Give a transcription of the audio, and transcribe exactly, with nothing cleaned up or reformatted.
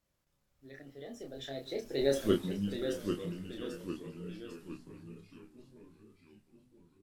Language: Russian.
Для конференции большая честь приветствовать, приветствовать, приветствовать.